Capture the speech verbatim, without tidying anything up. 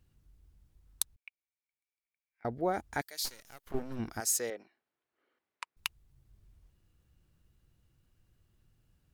Aboa akahyɛ apple num asɛe no.